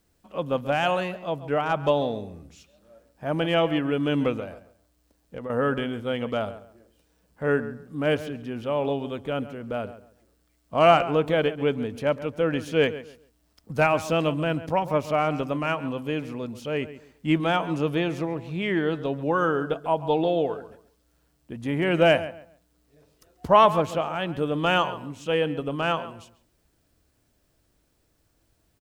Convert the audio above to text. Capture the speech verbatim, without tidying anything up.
of the valley of dry bones. How many of you remember that? Ever heard anything about it? Heard messages all over the country about it. All right, look at it with me. Chapter thirty-six. Thou son of man, prophesy unto the mountains of Israel, and say, Ye mountains of Israel, hear the word of the Lord. Did you hear that? Prophesying to the mountains, saying to the mountains,